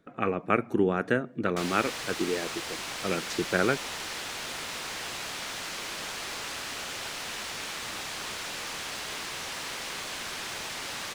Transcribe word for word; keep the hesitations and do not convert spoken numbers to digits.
A la part croata de la Mar Adriàtica, a l'arxipèlag